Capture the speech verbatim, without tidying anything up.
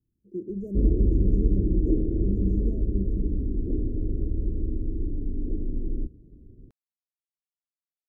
et également étudié dans l'étude média locale.